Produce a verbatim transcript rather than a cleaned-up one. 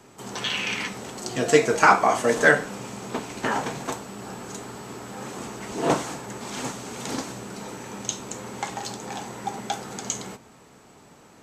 You gotta take the top off right there.